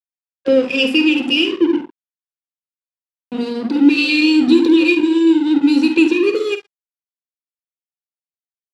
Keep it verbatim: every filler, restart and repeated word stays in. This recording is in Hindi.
तो ऐसे करके अ, तो मैं जो तुम्हारी वो वो म्यूज़िक टीचर नहीं थी एक